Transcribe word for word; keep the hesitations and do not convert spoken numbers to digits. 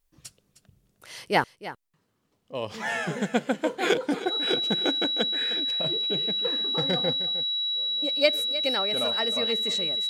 Ja, ja. Oh. jetzt, genau, jetzt genau. Alles Juristische jetzt.